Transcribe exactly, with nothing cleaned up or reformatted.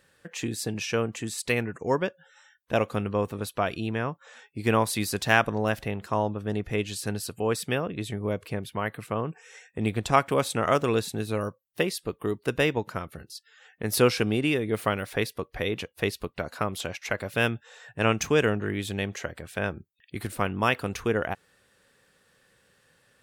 choose Send to Show and choose Standard Orbit. That'll come to both of us by email. You can also use the tab on the left-hand column of any page to send us a voicemail using your webcam's microphone. And you can talk to us and our other listeners at our Facebook group, The Babel Conference. In social media, you'll find our Facebook page at facebook.com slash TrekFM and on Twitter under username TrekFM. You can find Mike on Twitter at